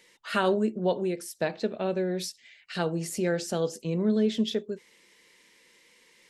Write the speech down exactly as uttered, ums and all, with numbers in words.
how we, what we expect of others, how we see ourselves in relationship with